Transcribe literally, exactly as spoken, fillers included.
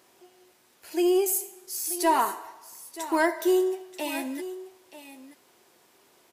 Please stop twerking in